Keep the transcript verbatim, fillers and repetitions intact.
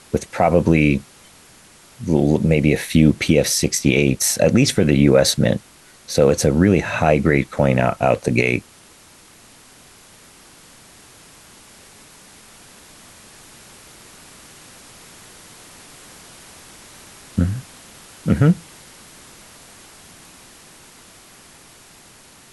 with probably maybe a few P F sixty-eights, at least for the U S mint. So it's a really high grade coin out, out the gate. Mm-hmm. Mm-hmm.